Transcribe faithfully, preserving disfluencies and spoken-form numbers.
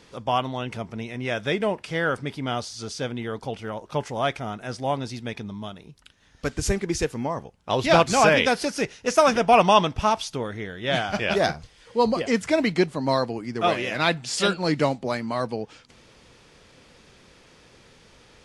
a bottom line company, and yeah, they don't care if Mickey Mouse is a seventy-year-old cultural cultural icon as long as he's making the money. But the same could be said for Marvel. I was yeah, about to no, say. I think that's just it. It's not like they bought a mom and pop store here. Yeah, yeah. yeah. Well, yeah. it's going to be good for Marvel either way, oh, yeah. and I certainly and, don't blame Marvel